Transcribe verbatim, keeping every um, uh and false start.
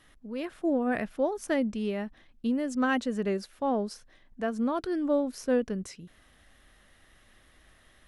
Wherefore, a false idea, inasmuch as it is false, does not involve certainty.